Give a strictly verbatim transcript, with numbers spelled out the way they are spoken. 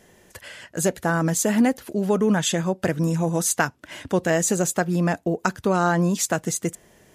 Zeptáme se hned v úvodu našeho prvního hosta. Poté se zastavíme u aktuálních statistik.